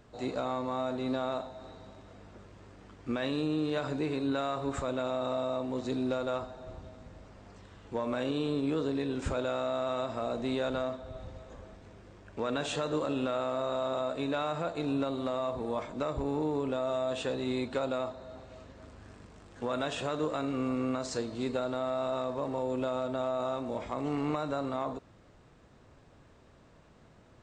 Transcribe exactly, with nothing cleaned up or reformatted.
أعمالنا من يهده الله فلا مضل له ومن يضلل فلا هادي له ونشهد أن لا إله إلا الله وحده لا شريك له ونشهد أن سيدنا ومولانا محمدا عبده